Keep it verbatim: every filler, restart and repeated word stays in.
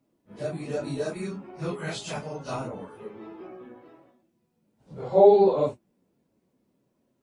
w w w dot hillcrest chapel dot org. The whole of